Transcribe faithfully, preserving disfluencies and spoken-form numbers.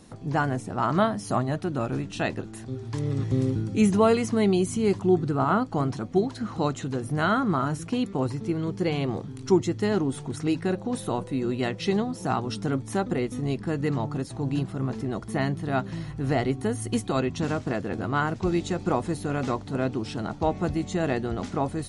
Danas sa vama Sonja Todorović-Šegrt. Izdvojili smo emisije Klub dva, Kontraput, Hoću da zna, Maske i Pozitivnu tremu. Čućete rusku slikarku Sofiju Ječinu, Savu Štrbca, predsjednika Demokratskog informativnog centra Veritas, istoričara Predraga Markovića, profesora doktora Dušana Popadića, redovnog profesora